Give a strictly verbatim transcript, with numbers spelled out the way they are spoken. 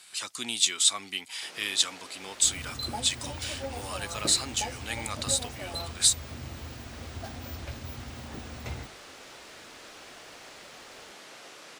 ひゃくにじゅうさんびん、えー、ジャンボ機の墜落事故、もうあれからさんじゅうよねんが経つということです。